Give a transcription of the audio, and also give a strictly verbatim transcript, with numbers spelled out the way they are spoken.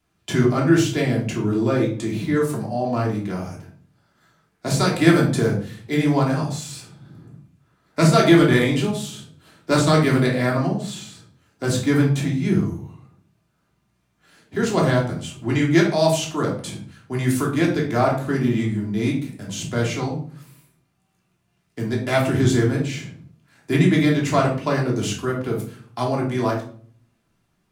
to understand, to relate, to hear from Almighty God. That's not given to anyone else. That's not given to angels. That's not given to animals. That's given to you. Here's what happens. When you get off script, when you forget that God created you unique and special in the, after his image, then you begin to try to play under the script of, I want to be like